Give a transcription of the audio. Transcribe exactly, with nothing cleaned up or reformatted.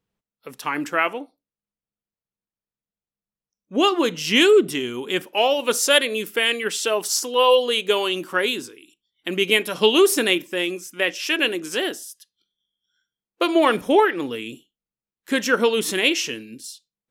of time travel? What would you do if all of a sudden you found yourself slowly going crazy and began to hallucinate things that shouldn't exist? But more importantly, could your hallucinations